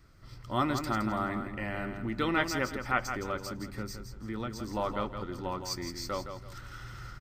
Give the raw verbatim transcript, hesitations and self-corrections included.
on his timeline, and we don't actually have to patch the Alexa because the Alexa's log output is log C. So